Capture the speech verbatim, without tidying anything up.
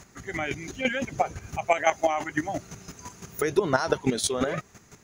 Porque, mas não tinha jeito de apagar com a água de mão. Foi do nada começou, né?